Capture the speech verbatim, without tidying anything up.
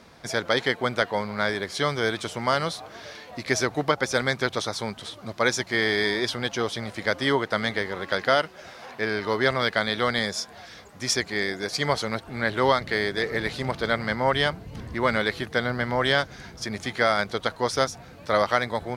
Es el país que cuenta con una dirección de derechos humanos y que se ocupa especialmente de estos asuntos. Nos parece que es un hecho significativo que también hay que recalcar. El gobierno de Canelones dice que decimos en un eslogan que elegimos tener memoria, y bueno, elegir tener memoria significa, entre otras cosas, trabajar en conjunto.